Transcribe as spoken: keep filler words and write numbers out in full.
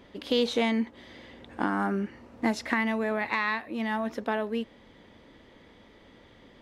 Vacation, um, that's kind of where we're at, you know, it's about a week.